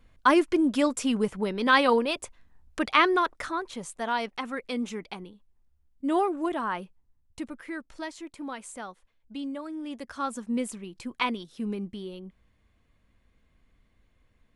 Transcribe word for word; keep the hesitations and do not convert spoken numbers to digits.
I have been guilty with women, I own it, but am not conscious that I have ever injured any. Nor would I, to procure pleasure to myself, be knowingly the cause of misery to any human being.